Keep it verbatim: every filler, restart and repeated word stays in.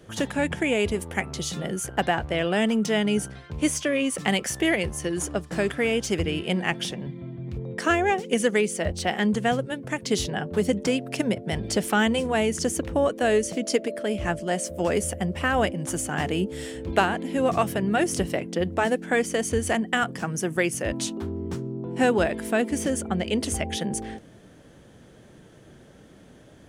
to co-creative practitioners about their learning journeys, histories and experiences of co-creativity in action. Kyra is a researcher and development practitioner with a deep commitment to finding ways to support those who typically have less voice and power in society, but who are often most affected by the processes and outcomes of research. Her work focuses on the intersections